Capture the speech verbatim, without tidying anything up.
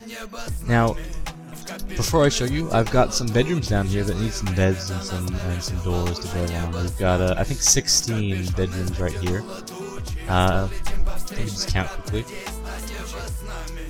Now, before I show you, I've got some bedrooms down here that need some beds and some and some doors to go along. We've got, uh, I think, sixteen bedrooms right here. Uh, let me just count quickly.